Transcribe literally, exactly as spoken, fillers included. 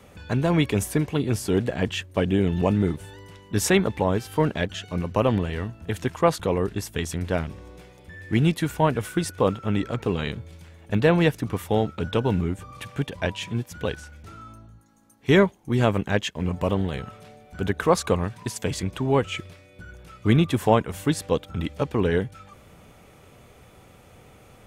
And then we can simply insert the edge by doing one move. The same applies for an edge on the bottom layer if the cross color is facing down. We need to find a free spot on the upper layer, and then we have to perform a double move to put the edge in its place. Here we have an edge on the bottom layer, but the cross color is facing towards you. We need to find a free spot on the upper layer